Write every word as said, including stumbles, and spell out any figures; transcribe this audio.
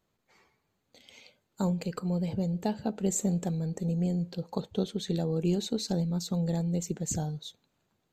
Aunque como desventaja presentan mantenimientos costosos y laboriosos, además son grandes y pesados.